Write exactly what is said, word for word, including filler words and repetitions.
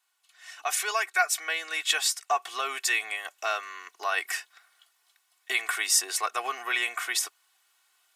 I feel like that's mainly just uploading, um, like, increases. Like, that wouldn't really increase the